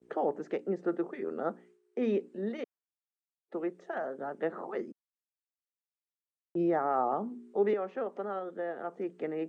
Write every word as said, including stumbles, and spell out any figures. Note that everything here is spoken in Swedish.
demokratiska institutioner i auktoritära regi. Ja, och vi har kört den här artikeln i